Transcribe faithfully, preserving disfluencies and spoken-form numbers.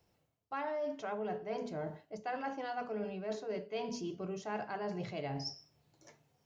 Parallel Travel Adventure está relacionada con el universo de Tenchi por usar alas ligeras.